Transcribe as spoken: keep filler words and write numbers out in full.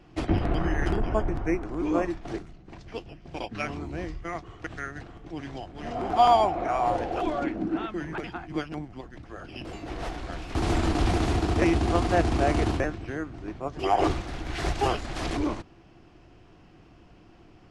Who the fuck is big? Who lighted big? What the fuck? That's me. What do you want? What do you want? Oh, God. You guys, you guys know who's working crash. Yeah, you smell that faggot Ben's germs. They fucking...